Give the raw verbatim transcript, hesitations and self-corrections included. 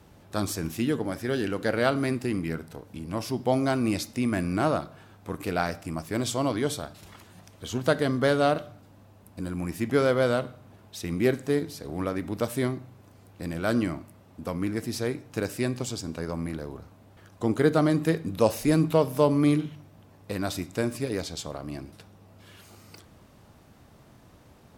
Tan sencillo como decir, oye, lo que realmente invierto, y no supongan ni estimen nada, porque las estimaciones son odiosas. Resulta que en Bédar, en el municipio de Bédar, se invierte, según la Diputación, en el año dos mil dieciséis, trescientos sesenta y dos mil euros. Concretamente, doscientos dos mil en asistencia y asesoramiento.